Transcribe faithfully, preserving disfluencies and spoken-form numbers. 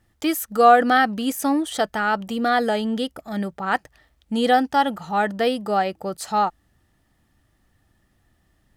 छत्तिसगढमा बिसौँ शताब्दीमा लैङ्गिक अनुपात निरन्तर घट्दै गएको छ।